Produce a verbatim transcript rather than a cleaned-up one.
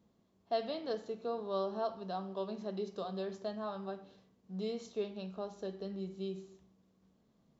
having the sequel will help with the ongoing studies to understand how and why this strain can cause certain disease